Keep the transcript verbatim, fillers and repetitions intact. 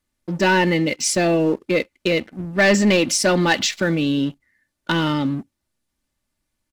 done, and it's so it it resonates so much for me. Um,